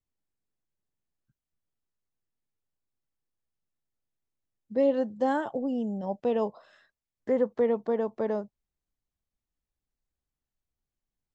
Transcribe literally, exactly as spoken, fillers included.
¿Verdad? Uy, no, pero, pero, pero, pero, pero,